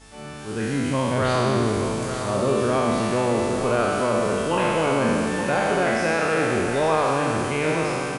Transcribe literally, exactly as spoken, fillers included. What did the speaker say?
With a huge home round. Uh, those are obviously goals to put out front. twenty-point win. Back-to-back Saturdays with blowout wins in Kansas.